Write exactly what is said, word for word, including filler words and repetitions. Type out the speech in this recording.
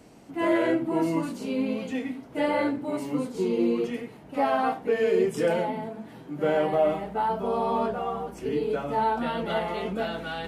Tempus fugit, tempus fugit, carpe diem, verba volant, scripta manem.